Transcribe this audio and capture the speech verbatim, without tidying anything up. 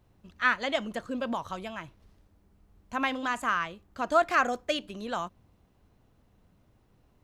อ่ะแล้วเดี๋ยวมึงจะขึ้นไปบอกเขายังไงทำไมมึงมาสายขอโทษค่ะรถติดอย่างนี้เหรอ